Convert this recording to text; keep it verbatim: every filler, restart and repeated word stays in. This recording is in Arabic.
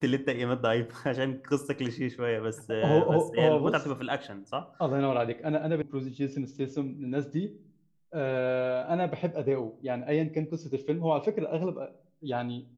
تلت ايامات ضعيف عشان قصه كليشيه شويه، بس هو بس هو هي هو المتعه بتبقى في بص، الاكشن، صح؟ الله ينور عليك. انا انا بروز جيسون ستيسم الناس دي، آه، انا بحب اداؤه. يعني ايا كان قصه الفيلم، هو على فكره اغلب يعني